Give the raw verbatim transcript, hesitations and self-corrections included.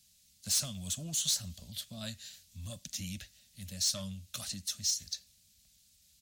The song was also sampled by Mobb Deep in their song Got It Twisted.